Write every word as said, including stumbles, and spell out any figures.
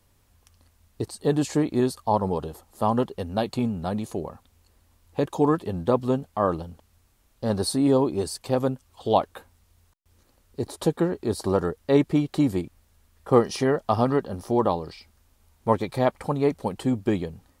Its industry is automotive, founded in nineteen ninety-four. Headquartered in Dublin, Ireland. And the C E O is Kevin Clark. Its ticker is the letter A P T V. Current share one hundred four dollars. Market cap twenty-eight point two billion dollars.